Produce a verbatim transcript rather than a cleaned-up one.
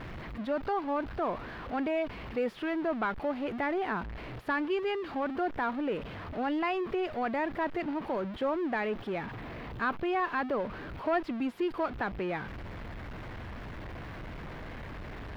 ᱡᱚᱛᱚ ᱦᱚᱲ ᱛᱚ ᱚᱸᱰᱮ ᱨᱮᱥᱴᱩᱨᱮᱱᱴ ᱫᱚ ᱵᱟᱠᱚ ᱦᱮᱡ ᱫᱟᱲᱮᱭᱟᱜᱼᱟ, ᱥᱟᱺᱜᱤᱧ ᱨᱮᱱ ᱦᱚᱲ ᱫᱚ ᱛᱟᱦᱚᱞᱮ ᱚᱱᱞᱟᱭᱤᱱ ᱛᱮ ᱚᱰᱟᱨ ᱠᱟᱛᱮᱫ ᱦᱚᱸᱠᱚ ᱡᱚᱢ ᱫᱟᱲᱮ ᱠᱮᱭᱟ᱾ ᱟᱯᱮᱭᱟᱜ ᱟᱫᱚ ᱠᱷᱚᱡ ᱵᱤᱥᱤ ᱠᱚᱜ ᱛᱟᱯᱮᱭᱟ᱾